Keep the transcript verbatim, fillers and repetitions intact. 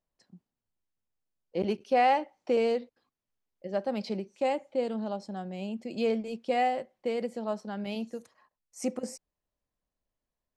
Ele quer ter exatamente, ele quer ter um relacionamento e ele quer ter esse relacionamento, se possi